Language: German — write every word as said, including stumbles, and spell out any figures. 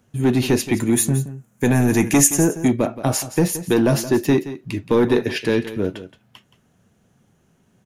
würde ich es begrüßen, wenn ein Register über asbestbelastete Gebäude erstellt wird.